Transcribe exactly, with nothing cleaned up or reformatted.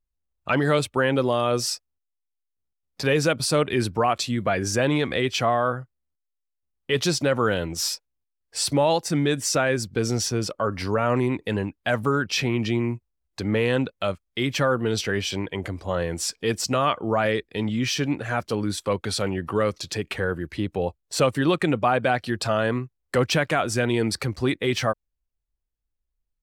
I'm your host, Brandon Laws. Today's episode is brought to you by Xenium H R. It just never ends. Small to mid-sized businesses are drowning in an ever-changing demand of H R administration and compliance. It's not right, and you shouldn't have to lose focus on your growth to take care of your people. So if you're looking to buy back your time, go check out Xenium's complete H R